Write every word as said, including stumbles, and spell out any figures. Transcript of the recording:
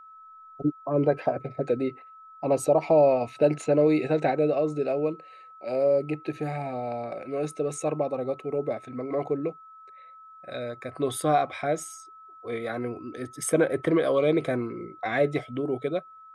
عندك حق في الحتة دي. أنا الصراحة في تالتة ثانوي، تالتة إعدادي قصدي الأول، آه، جبت فيها نقصت بس أربع درجات وربع في المجموع كله. آه، كانت نصها أبحاث. ويعني السنة الترم الأولاني كان عادي حضور وكده.